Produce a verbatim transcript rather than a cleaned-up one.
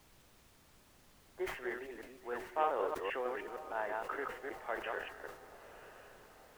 This release was followed shortly by a quick departure.